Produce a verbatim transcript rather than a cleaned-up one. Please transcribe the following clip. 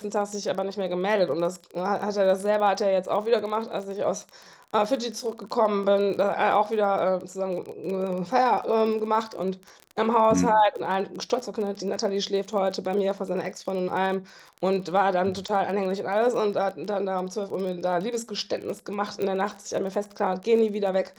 Tag sich aber nicht mehr gemeldet. Und das hat er das selber hat er jetzt auch wieder gemacht, als ich aus äh, Fidschi zurückgekommen bin, da hat er auch wieder äh, zusammen äh, Feier ähm, gemacht und im Mhm. Haushalt und allen stolz verkündet, die Natalie schläft heute bei mir vor seiner Ex-Freundin und allem und war dann total anhänglich und alles und hat dann da um zwölf Uhr mir da Liebesgeständnis gemacht in der Nacht, sich an mir festgeklammert, geh nie wieder weg.